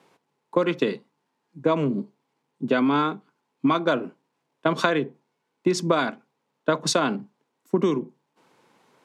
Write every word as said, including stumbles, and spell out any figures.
korite, gamu, jama, magal, tamxarit, tisbar, takusan, futuru.